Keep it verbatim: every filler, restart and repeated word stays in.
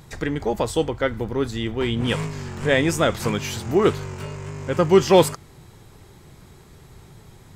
Прямиков особо как бы вроде его и нет. Я не знаю, пацаны, что сейчас будет. Это будет жестко.